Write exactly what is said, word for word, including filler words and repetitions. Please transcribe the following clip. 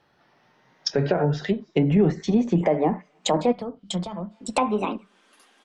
Sa carrosserie est due au styliste italien Giorgetto Giugiaro d'Italdesign.